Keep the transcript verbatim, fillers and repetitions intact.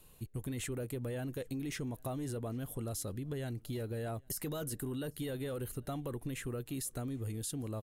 रुकन शुरा के बयान का इंग्लिश और मकामी ज़बान में खुलासा भी बयान किया गया। इसके बाद ज़िक्रुल्लाह किया गया और इख्तिताम पर रुकन शुरा की इस्लामी भाइयों से मुलाकात